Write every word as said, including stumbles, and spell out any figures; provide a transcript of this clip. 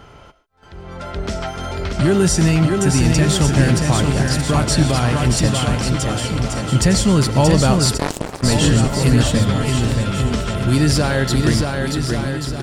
You're listening You're to listening the Intentional to Parents, the Intentional Parents Podcast, brought to you by Intentional. Intentional. Intentional is all Intentional about transformation in the family. We desire to bring